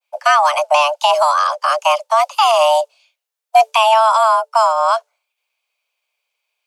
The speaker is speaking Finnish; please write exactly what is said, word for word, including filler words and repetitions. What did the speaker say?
kauan, että meidän keho alkaa kertoa, että hei, nyt ei ole ok.